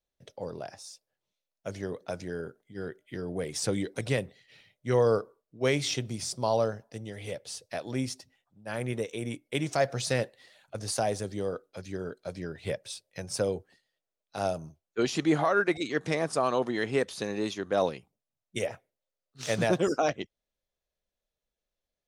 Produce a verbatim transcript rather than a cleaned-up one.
or less of your of your your your waist. So you're again, your waist should be smaller than your hips, at least ninety to eighty, eighty-five percent of the size of your of your of your hips. And so um so it should be harder to get your pants on over your hips than it is your belly. Yeah. And that's right.